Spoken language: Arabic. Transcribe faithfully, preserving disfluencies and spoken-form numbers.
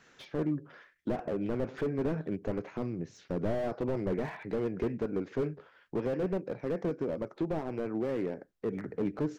حلو. لا انما الفيلم ده انت متحمس، فده يعتبر نجاح جامد جدا للفيلم. وغالبا الحاجات اللي بتبقى مكتوبة عن الرواية ال- القصة